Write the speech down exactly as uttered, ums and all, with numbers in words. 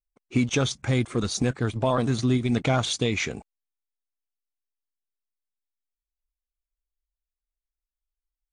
He just paid for the Snickers bar and is leaving the gas station.